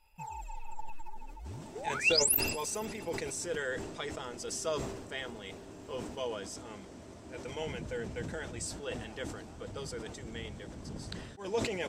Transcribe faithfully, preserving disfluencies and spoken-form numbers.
And so, while some people consider pythons a subfamily of boas, um, at the moment they're, they're currently split and different, but those are the two main differences. We're looking at